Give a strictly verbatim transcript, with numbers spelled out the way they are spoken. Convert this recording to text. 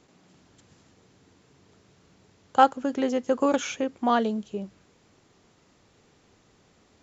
как выглядит егор шип маленький